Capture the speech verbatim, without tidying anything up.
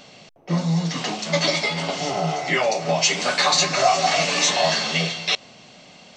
You're watching the Custard Grub Haze on Nick.